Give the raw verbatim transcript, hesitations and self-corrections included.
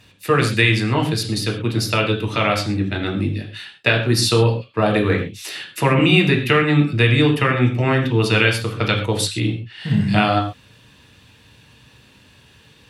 first days in office, Mister Putin started to harass independent media. That we saw right away. For me, the turning, the real turning point was the arrest of Khodorkovsky. Mm-hmm. Uh,